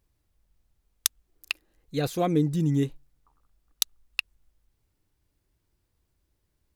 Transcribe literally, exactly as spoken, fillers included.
Yasua mendininge.